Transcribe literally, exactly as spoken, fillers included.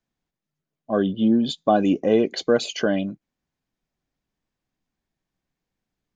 are used by the A Express train.